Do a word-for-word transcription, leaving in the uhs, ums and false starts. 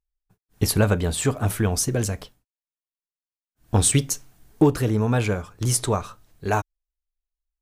Et cela va bien sûr influencer Balzac. Ensuite, autre élément majeur, l'histoire, l'art.